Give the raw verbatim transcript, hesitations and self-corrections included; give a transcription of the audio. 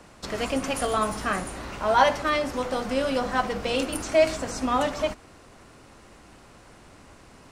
because it can take a long time. A lot of times what they'll do, you'll have the baby ticks, the smaller ticks.